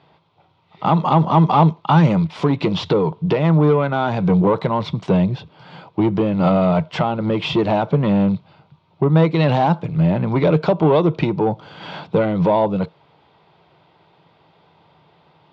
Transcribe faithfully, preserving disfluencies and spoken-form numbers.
I'm, I'm, I'm, I'm, I am freaking stoked. Dan Wheeler and I have been working on some things. We've been uh, trying to make shit happen, and we're making it happen, man. And we got a couple of other people that are involved in a